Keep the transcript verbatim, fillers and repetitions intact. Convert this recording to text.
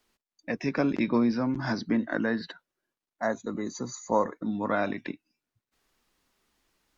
Ethical egoism has been alleged as the basis for immorality.